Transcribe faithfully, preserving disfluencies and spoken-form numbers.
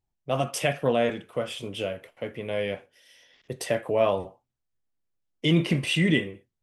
Another tech-related question, Jake. Hope you know your, your tech well. In computing,